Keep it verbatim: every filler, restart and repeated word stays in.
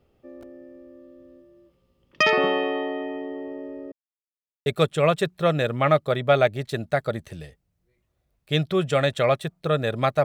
ଏକ ଚଳଚ୍ଚିତ୍ର ନିର୍ମାଣ କରିବା ଲାଗି ଚିନ୍ତା କରିଥିଲେ, କିନ୍ତୁ ଜଣେ ଚଳଚ୍ଚିତ୍ର ନିର୍ମାତା